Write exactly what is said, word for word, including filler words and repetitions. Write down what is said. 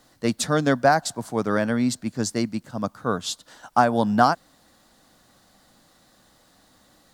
They turn their backs before their enemies because they become accursed. I will not